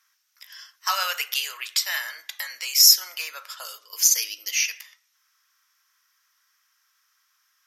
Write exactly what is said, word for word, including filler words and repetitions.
However, the gale returned, and they soon gave up hope of saving the ship.